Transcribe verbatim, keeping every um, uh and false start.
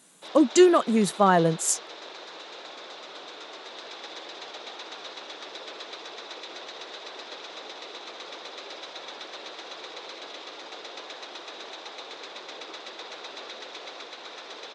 Oh, do not use violence.